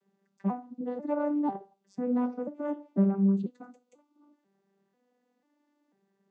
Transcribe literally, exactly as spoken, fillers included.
Cambia de banda, soy la rueda de la música.